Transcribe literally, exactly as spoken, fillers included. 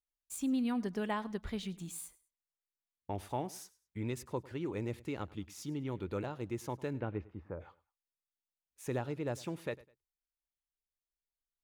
six millions de dollars de préjudice. En France, une escroquerie au N F T implique six millions de dollars et des centaines d'investisseurs. C'est la révélation faite